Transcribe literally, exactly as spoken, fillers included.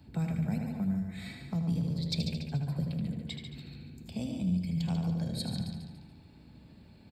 bottom right corner, I'll be able to take a quick note. Okay, and you can toggle those on.